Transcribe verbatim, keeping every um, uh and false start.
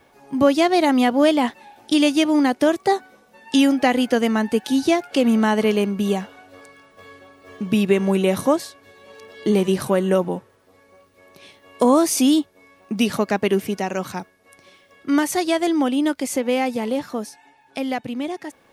Voy a ver a mi abuela y le llevo una torta y un tarrito de mantequilla que mi madre le envía. ¿Vive muy lejos?, le dijo el lobo. Oh, sí, dijo Caperucita Roja. Más allá del molino que se ve allá lejos, en la primera casa.